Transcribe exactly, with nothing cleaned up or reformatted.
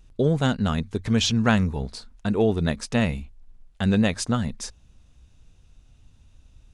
All that night the commission wrangled, and all the next day, and the next night.